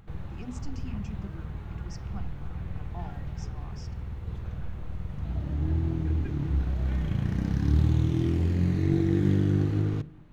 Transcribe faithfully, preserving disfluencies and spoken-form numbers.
The instant he entered the room, it was plain that all was lost.